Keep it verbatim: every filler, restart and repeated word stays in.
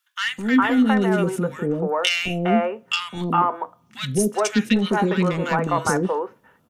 I'm primarily looking for A, um, what's traffic looking like on my post?